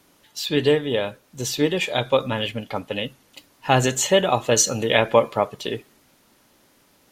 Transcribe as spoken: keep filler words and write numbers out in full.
Swedavia, the Swedish airport management company, has its head office on the airport property.